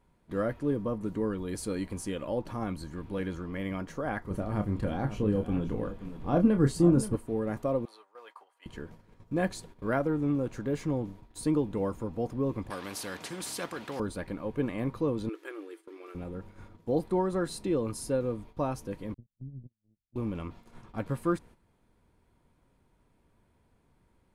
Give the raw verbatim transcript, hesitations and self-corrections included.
directly above the door release so that you can see at all times if your blade is remaining on track without having to actually open the door. I've never seen this before and I thought it was a really cool feature. Next, rather than the traditional single door for both wheel compartments, there are two separate doors that can open and close independently from one another. Both doors are steel instead of plastic and aluminum. I'd prefer